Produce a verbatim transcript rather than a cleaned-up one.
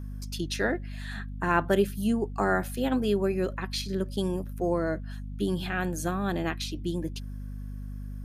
teacher. Uh, but if you are a family where you're actually looking for being hands-on and actually being the